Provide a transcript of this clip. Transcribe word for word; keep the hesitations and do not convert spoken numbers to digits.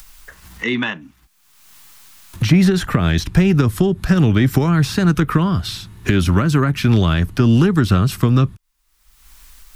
Amen. Jesus Christ paid the full penalty for our sin at the cross. His resurrection life delivers us from the